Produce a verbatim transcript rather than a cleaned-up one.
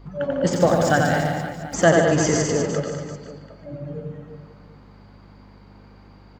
Spots आ जाए सारे pieces के ऊपर।